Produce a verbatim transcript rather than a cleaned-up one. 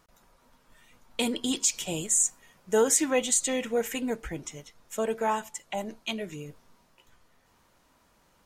In each case, those who registered were fingerprinted, photographed, and interviewed.